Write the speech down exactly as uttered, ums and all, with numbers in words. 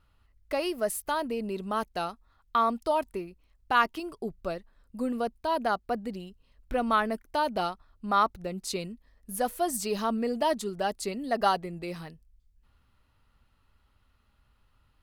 ਕਈ ਵਸਤਾਂ ਦੇ ਨਿਰਮਾਤਾ ਆਮਤੌਰ ਤੇ ਪੈਕਿੰਗ ਉੱਪਰ ਗੁਣਵੱਤਾ ਦਾ ਪੱਧਰੀ ਪ੍ਰਮਾਣਕਤਾ ਦਾ ਮਾਪਦੰਡ ਚਿੰਨ੍ਹ ਜ਼ਫ਼ਜ਼ ਜਿਹਾ ਮਿਲਦਾ ਜੁਲਦਾ ਚਿੰਨ੍ਹ ਲਗਾ ਦਿੰਦੇ ਹਨ।